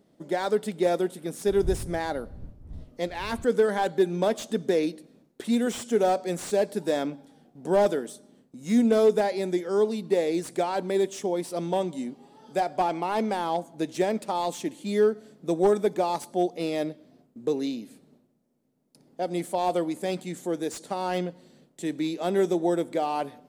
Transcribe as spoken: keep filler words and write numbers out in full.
gathered together to consider this matter. And after there had been much debate, Peter stood up and said to them, "Brothers, you know that in the early days God made a choice among you, that by my mouth the Gentiles should hear the word of the gospel and believe." Heavenly Father, we thank you for this time to be under the word of God.